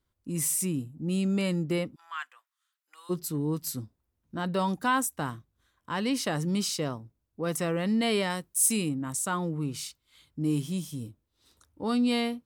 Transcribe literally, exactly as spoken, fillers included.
isii n'ime nde mmadụ n'otu otu. Na Doncaster, Alicia Mitchell wetara nne ya tii na sandwich n'ehihie. Onye